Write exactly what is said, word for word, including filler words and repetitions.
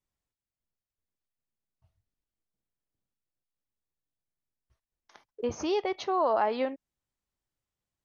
Y sí, de hecho, hay un,